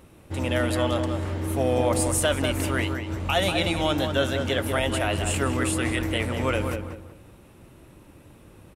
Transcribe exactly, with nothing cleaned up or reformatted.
In Arizona for seventy-three. I think anyone that doesn't get a franchise, I sure wish they would have.